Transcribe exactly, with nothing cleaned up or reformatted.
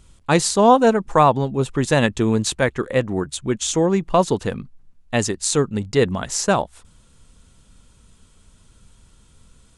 I saw that a problem was presented to Inspector Edwards which sorely puzzled him, as it certainly did myself.